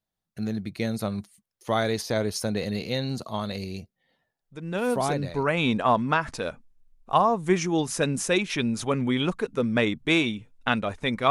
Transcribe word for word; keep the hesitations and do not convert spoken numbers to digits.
and then it begins on Friday, Saturday, Sunday, and it ends on a The nerves Friday. and brain are matter. Our visual sensations when we look at them may be, and I think